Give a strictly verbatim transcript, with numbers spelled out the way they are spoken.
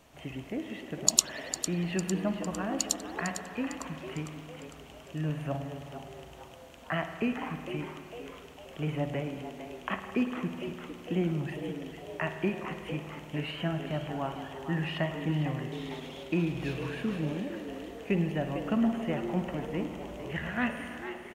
d'activité justement. Et je vous encourage à écouter le vent, à écouter les abeilles, à écouter les moustiques, à écouter le chien qui aboie, le chat qui miaule, et de vous souvenir que nous avons commencé à composer grâce